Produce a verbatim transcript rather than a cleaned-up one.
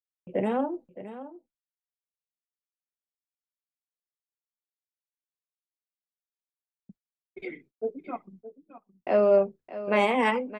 tụi nó tụi nó ừ mà hả